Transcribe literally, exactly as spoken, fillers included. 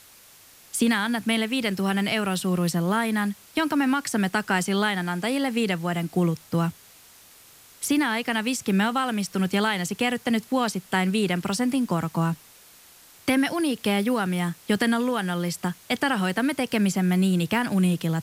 Sinä annat meille viidentuhannen euron suuruisen lainan, jonka me maksamme takaisin lainanantajille viiden vuoden kuluttua. Sinä aikana viskimme on valmistunut ja lainasi kerryttänyt vuosittain viiden prosentin korkoa. Teemme uniikkeja juomia, joten on luonnollista, että rahoitamme tekemisemme niin ikään uniikilla